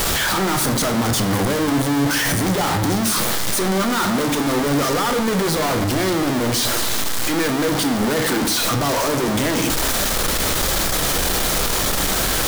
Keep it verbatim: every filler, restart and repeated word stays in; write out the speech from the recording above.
I'm not finna talk about you no way review. If we got beef, then I'm not making no way. A lot of niggas are gang members and they're making records about other gangs.